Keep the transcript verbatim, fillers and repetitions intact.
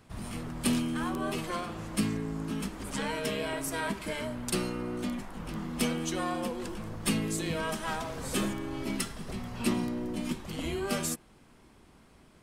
I woke up as early as I could. I drove to your house.